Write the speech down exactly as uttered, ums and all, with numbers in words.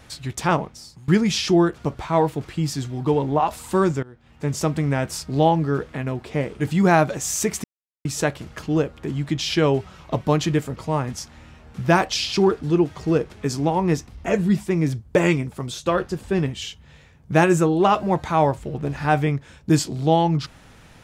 your talents. Really short but powerful pieces will go a lot further than something that's longer and okay. If you have a sixty second clip that you could show a bunch of different clients, that short little clip, as long as everything is banging from start to finish, that is a lot more powerful than having this long